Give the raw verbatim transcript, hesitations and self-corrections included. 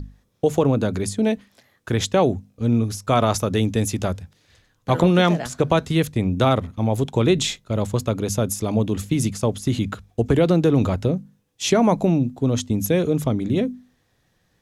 o formă de agresiune, creșteau în scara asta de intensitate. Acum noi am scăpat ieftin, dar am avut colegi care au fost agresați la modul fizic sau psihic o perioadă îndelungată și am acum cunoștințe în familie